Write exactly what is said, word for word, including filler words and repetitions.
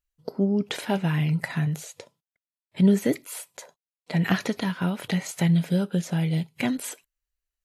gut verweilen kannst. Wenn du sitzt, dann achte darauf, dass deine Wirbelsäule ganz